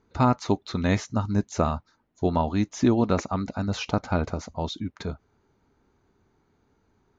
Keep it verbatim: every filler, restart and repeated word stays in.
Das Paar zog zunächst nach Nizza, wo Maurizio das Amt eines Statthalters ausübte.